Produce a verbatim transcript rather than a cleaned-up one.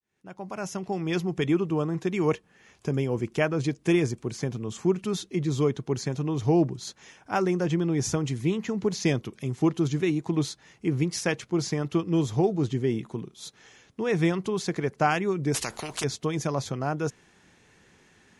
Na comparação com o mesmo período do ano anterior, também houve quedas de treze por cento nos furtos e dezoito por cento nos roubos, além da diminuição de vinte e um por cento em furtos de veículos e vinte e sete por cento nos roubos de veículos. No evento, o secretário destacou questões relacionadas